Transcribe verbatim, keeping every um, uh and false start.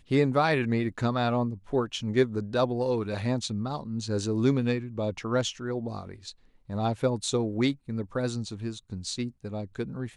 He invited me to come out on the porch and give the double O to handsome mountains as illuminated by terrestrial bodies, and I felt so weak in the presence of his conceit that I couldn't refuse.